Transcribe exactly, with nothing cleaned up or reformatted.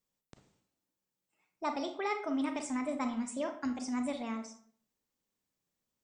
La pel·lícula combina personatges d'animació amb personatges reals.